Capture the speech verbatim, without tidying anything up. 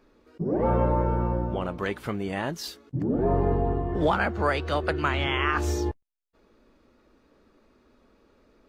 Want a break from the ads? Want a break open my ass?